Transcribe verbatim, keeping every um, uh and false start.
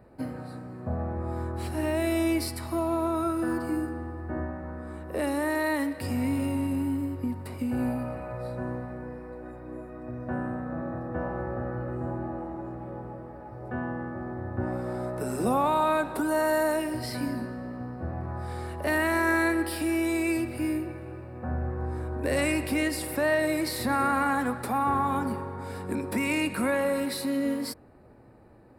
Face toward you and give you peace. The Lord bless you and keep you. Make His face shine upon you and be gracious.